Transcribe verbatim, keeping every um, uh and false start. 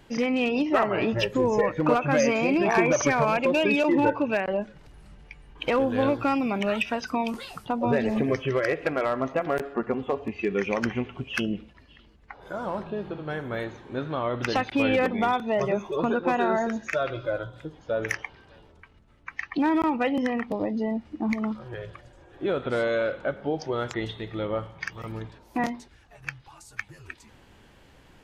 Zene aí, velho, não, e tipo, se, se coloca a Zene, aí você orga e eu ruco, velho. Eu vou rucando, mano, a gente faz como? Tá bom, Zene, se o motivo é esse, é melhor manter a Mercy, porque eu não sou suicida, eu jogo junto com o time. Ah, ok, tudo bem, mas mesmo a órbita só que orbar, velho, você, quando o cara orba. Vocês que sabem, cara, vocês que sabem. Não, não, vai dizendo, pô, vai dizendo. Não, não. Ok. E outra, é, é pouco, né, que a gente tem que levar, não é muito. É.